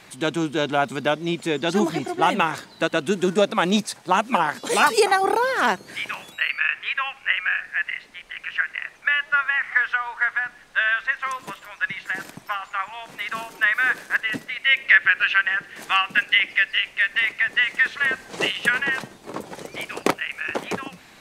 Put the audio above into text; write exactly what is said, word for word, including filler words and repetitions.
Dat, dat, dat laten we dat niet. Uh, dat hoeft niet. Probleem. Laat maar. Dat, dat, doe, doe dat maar niet. Laat maar. Wat Laat... vind je nou raar? Niet opnemen, niet opnemen. Het is die dikke Jeannette. Met de weggezogen vet. Er zit zoveel stront in die slet. Pas nou op, niet opnemen. Het is die dikke vette Jeannette. Wat een dikke, dikke, dikke, dikke slet. Die Jeannette. Niet opnemen, niet op.